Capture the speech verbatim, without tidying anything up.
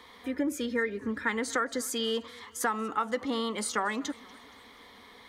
You can see here, you can kind of start to see some of the paint is starting to